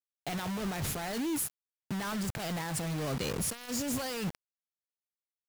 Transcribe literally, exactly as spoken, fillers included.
and I'm with my friends, now I'm just cutting ass on you all day. So it's just like,